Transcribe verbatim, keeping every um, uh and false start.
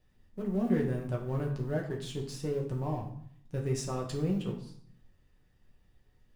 What wonder then that one of the records should say of them all, that they saw two angels?